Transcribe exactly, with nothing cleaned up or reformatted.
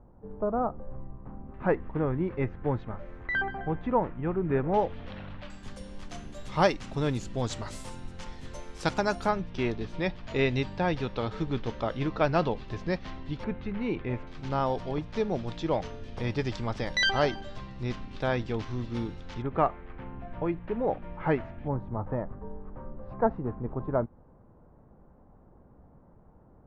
たら、はい、このようにスポーンします。もちろん夜でも、はい、このようにスポーンします。魚関係ですね、えー、熱帯魚とかフグとかイルカなどですね、陸地に、えー、砂を置いてももちろん、えー、出てきません。はい、熱帯魚、フグ、イルカ置いても、はい、スポーンしません。しかしですね、こちら